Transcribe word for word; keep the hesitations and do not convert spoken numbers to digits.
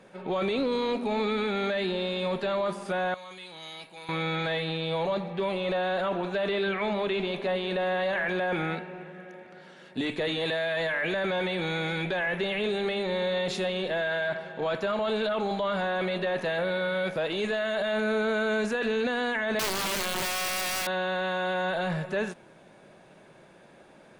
ومنكم من يتوفى ومنكم من يرد إلى أرذل العمر لكي لا يعلم لكي لا يعلم من بعد علم شيئا وترى الأرض هامدة فإذا أنزلنا عليها الماء اهتزت